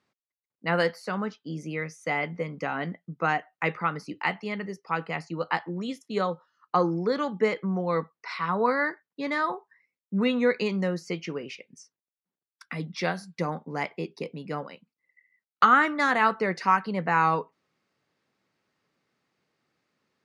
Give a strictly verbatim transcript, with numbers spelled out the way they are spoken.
Now, that's so much easier said than done, but I promise you, at the end of this podcast, you will at least feel a little bit more power, you know, when you're in those situations. I just don't let it get me going. I'm not out there talking about